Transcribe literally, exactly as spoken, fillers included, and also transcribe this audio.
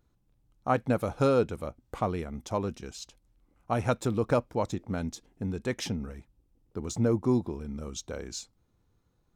I'd never heard of a paleontologist. I had to look up what it meant in the dictionary. There was no Google in those days.